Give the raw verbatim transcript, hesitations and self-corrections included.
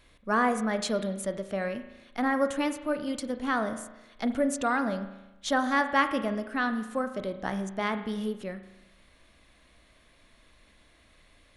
"Rise, my children," said the fairy, "and I will transport you to the palace, and Prince Darling shall have back again the crown he forfeited by his bad behavior."